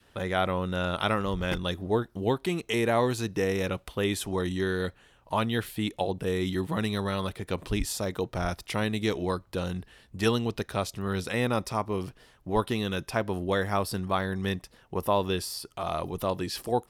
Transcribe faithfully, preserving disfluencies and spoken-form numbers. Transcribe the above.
Like, I don't, uh, I don't know, man. Like, work working eight hours a day at a place where you're on your feet all day, you're running around like a complete psychopath, trying to get work done, dealing with the customers, and on top of working in a type of warehouse environment with all this, uh, with all these fork